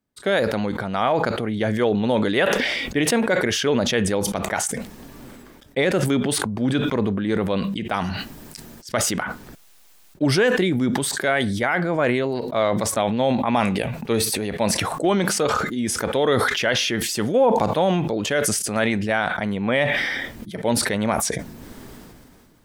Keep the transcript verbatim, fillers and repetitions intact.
Это мой канал, который я вел много лет, перед тем, как решил начать делать подкасты. Этот выпуск будет продублирован и там. Спасибо. Уже три выпуска я говорил э, в основном о манге, то есть о японских комиксах, из которых чаще всего потом получаются сценарии для аниме японской анимации.